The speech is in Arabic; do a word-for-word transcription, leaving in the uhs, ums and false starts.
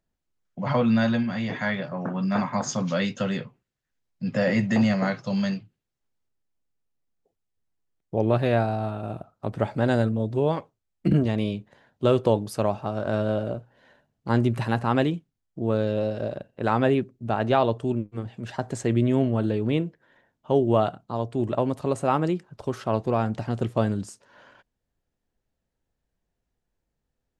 وبحاول ان انا الم اي حاجه او ان انا احصل باي طريقه. انت ايه الدنيا معاك؟ طمني. والله يا عبد الرحمن، انا الموضوع يعني لا يطاق بصراحة. آه عندي امتحانات عملي، والعملي بعديه على طول، مش حتى سايبين يوم ولا يومين. هو على طول اول ما تخلص العملي هتخش على طول على امتحانات الفاينلز.